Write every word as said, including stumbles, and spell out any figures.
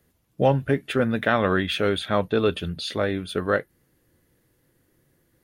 One picture in the gallery shows how diligent slaves erect